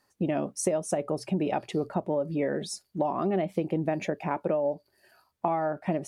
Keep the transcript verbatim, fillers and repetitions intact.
you know, sales cycles can be up to a couple of years long. And I think in venture capital, our kind of